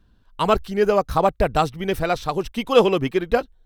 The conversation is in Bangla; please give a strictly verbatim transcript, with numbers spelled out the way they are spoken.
আমার কিনে দেওয়া খাবারটা ডাস্টবিনে ফেলার সাহস কী করে হল ভিখিরিটার!